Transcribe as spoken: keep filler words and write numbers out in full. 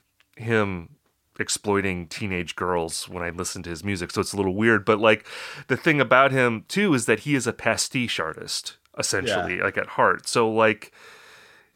him exploiting teenage girls when I listen to his music, so it's a little weird. But like the thing about him too is that he is a pastiche artist, essentially, yeah. like at heart. So like